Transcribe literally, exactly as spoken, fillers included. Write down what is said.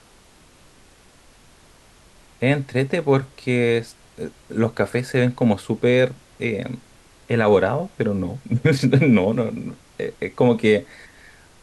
Es entrete porque es- eh, los cafés se ven como súper eh, elaborados, pero no. No, no, no. Eh, Es como que